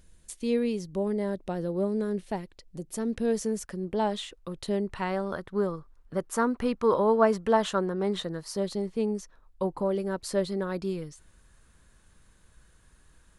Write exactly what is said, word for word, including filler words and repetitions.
This theory is borne out by the well-known fact that some persons can blush or turn pale at will, that some people always blush on the mention of certain things or calling up certain ideas.